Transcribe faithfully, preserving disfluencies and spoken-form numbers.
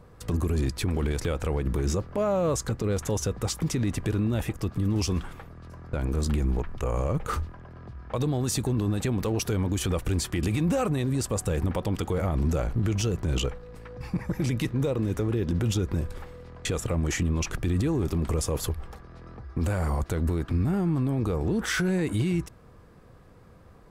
подгрузить, тем более если оторвать боезапас, который остался от тошнителей, теперь нафиг тут не нужен. Так, газген вот так. Подумал на секунду на тему того, что я могу сюда, в принципе, легендарный инвиз поставить, но потом такой, а, ну да, бюджетная же. Легендарная это вряд ли, бюджетная. Сейчас раму еще немножко переделаю этому красавцу. Да, вот так будет намного лучше и...